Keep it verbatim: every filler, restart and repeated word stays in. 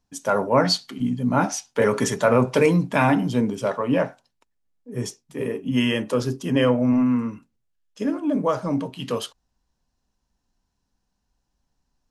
Star Wars y demás, pero que se tardó treinta años en desarrollar. Este, y entonces tiene un, tiene un lenguaje un poquito oscuro.